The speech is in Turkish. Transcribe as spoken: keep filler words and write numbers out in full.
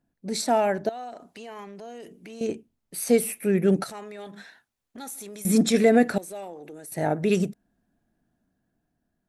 Dışarıda bir anda bir ses duydun, kamyon, nasıl diyeyim, bir zincirleme kaza oldu mesela. Biri